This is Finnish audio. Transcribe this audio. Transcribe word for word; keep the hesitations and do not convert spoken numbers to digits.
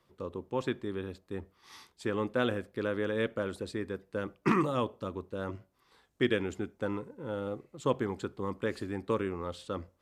suhtautuu positiivisesti. Siellä on tällä hetkellä vielä epäilystä siitä, että auttaako tämä pidennys nyt tämän sopimuksettoman Brexitin torjunnassa.